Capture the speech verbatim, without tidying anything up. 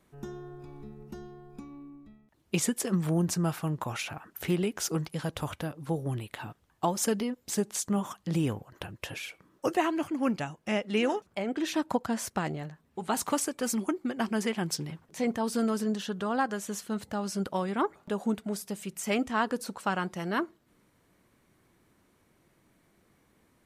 Ich sitze im Wohnzimmer von Goscha, Felix und ihrer Tochter Veronika. Außerdem sitzt noch Leo unterm Tisch. Und wir haben noch einen Hund da. Äh, Leo? Englischer Cocker Spaniel. Und was kostet das, einen Hund mit nach Neuseeland zu nehmen? zehntausend neuseeländische Dollar, das ist fünftausend Euro. Der Hund musste für zehn Tage zur Quarantäne.